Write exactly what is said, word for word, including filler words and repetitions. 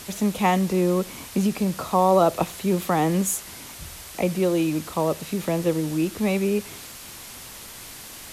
person can do is you can call up a few friends. Ideally, you would call up a few friends every week, maybe,